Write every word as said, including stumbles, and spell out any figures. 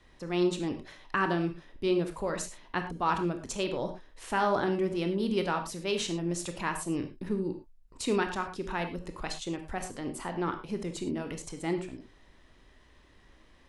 The arrangement, Adam being, of course, at the bottom of the table, fell under the immediate observation of Mister Casson, who, too much occupied with the question of precedence, had not hitherto noticed his entrance.